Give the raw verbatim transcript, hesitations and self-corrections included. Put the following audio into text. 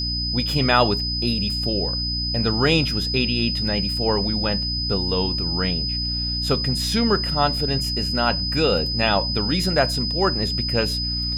we came out with eighty-four, and the range was eighty-eight to ninety-four, and we went below the range. So consumer confidence is not good. Now, the reason that's important is because